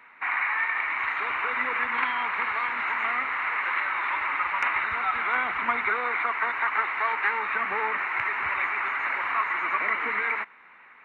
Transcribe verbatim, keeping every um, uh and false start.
Seria de novo, Lanzmann. Se não tivesse uma igreja pentecostal, Deus de amor, para comer